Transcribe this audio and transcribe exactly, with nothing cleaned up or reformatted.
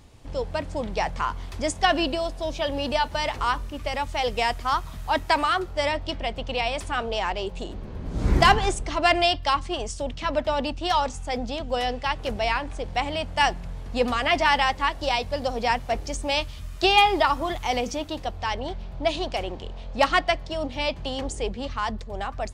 के ऊपर फूट गया था, जिसका वीडियो सोशल मीडिया पर आग की तरह फैल गया था और तमाम तरह की प्रतिक्रियाएं सामने आ रही थी। तब इस खबर ने काफी सुर्खियां बटोरी थी और संजीव गोयनका के बयान से पहले तक ये माना जा रहा था कि आईपीएल दो हज़ार पच्चीस में केएल राहुल एलएसजी की कप्तानी नहीं करेंगे, यहाँ तक कि उन्हें टीम से भी हाथ धोना पड़